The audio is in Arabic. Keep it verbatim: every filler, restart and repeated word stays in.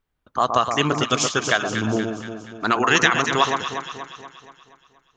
اتقطعت ليه؟ ما تقدرش ترجع للنمو. ما انا اوريدي عملت واحده.